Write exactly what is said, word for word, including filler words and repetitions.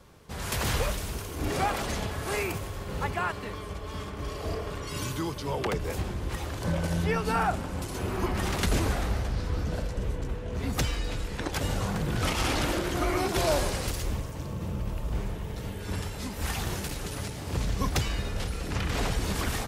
Please! I got this! You do it your way, then. Shield up!